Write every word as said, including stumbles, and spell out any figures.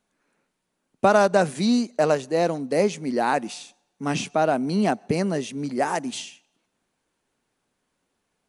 Para Davi elas deram dez milhares, mas para mim apenas milhares.